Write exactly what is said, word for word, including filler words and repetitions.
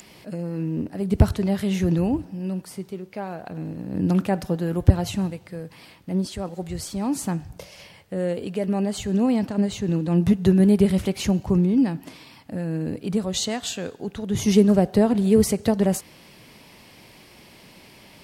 euh, avec des partenaires régionaux. Donc, c'était le cas euh, dans le cadre de l'opération avec euh, la mission Agrobiosciences, euh, également nationaux et internationaux, dans le but de mener des réflexions communes euh, et des recherches autour de sujets novateurs liés au secteur de la santé.